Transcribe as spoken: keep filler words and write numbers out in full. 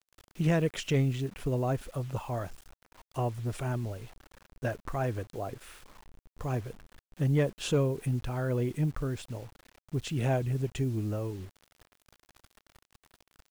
He had exchanged it for the life of the hearth, of the family, that private life, private, and yet so entirely impersonal, which he had hitherto loathed.